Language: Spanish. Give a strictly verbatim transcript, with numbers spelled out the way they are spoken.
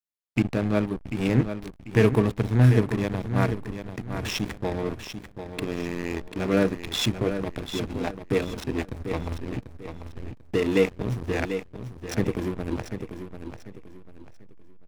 pintando algo bien, pero con los personajes de Brian Armar, She-Hulk, que la verdad es que She-Hulk me pareció la peor serie que podemos ver, de lejos, de lejos, siento que es una de las